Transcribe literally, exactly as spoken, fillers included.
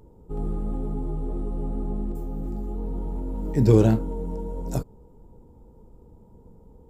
Ed ora